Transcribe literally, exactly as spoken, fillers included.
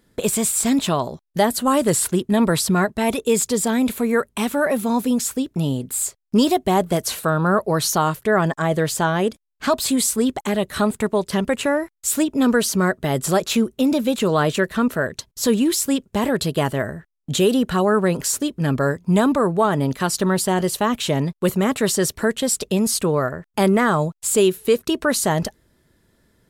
is essential. That's why the Sleep Number Smart Bed is designed for your ever-evolving sleep needs. Need a bed that's firmer or softer on either side? Helps you sleep at a comfortable temperature? Sleep Number Smart Beds let you individualize your comfort, so you sleep better together. J D Power ranks Sleep Number number one in customer satisfaction with mattresses purchased in-store. And now, save fifty percent